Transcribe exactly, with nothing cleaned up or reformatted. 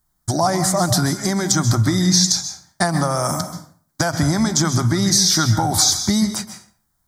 life unto the image of the beast, and the, that the image of the beast should both speak